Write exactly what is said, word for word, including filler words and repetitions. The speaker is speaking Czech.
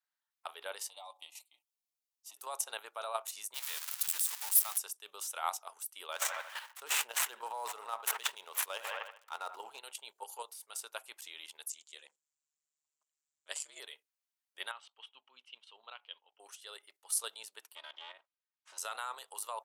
a vydali se dál pěšky. Situace nevypadala příznivě, protože z obou stran cesty byl sráz a hustý les, což neslibovalo zrovna bezpečný nocleh a na dlouhý noční pochod jsme se taky příliš necítili. Ve chvíli, kdy nás postupujícím soumrakem opouštěly i poslední zbytky naděje, se za námi ozval